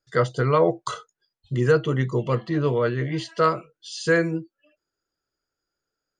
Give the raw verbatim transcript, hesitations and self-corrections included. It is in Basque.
Castelaok gidaturiko Partido Galleguista zen